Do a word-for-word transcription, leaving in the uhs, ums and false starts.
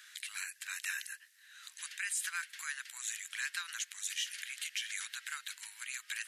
tla dva dana. Od predstava koje je na pozorju gledao, naš pozorišni kritičar je odabrao da govori o pred